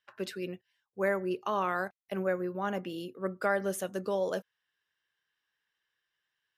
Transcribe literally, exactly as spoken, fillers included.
between where we are and where we want to be, regardless of the goal. If